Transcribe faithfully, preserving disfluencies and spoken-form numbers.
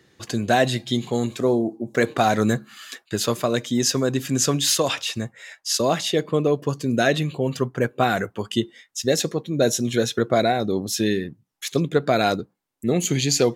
oportunidade que encontrou o preparo, né? O pessoal fala que isso é uma definição de sorte, né? Sorte é quando a oportunidade encontra o preparo, porque se tivesse a oportunidade, se você não tivesse preparado, ou você, estando preparado, não surgisse a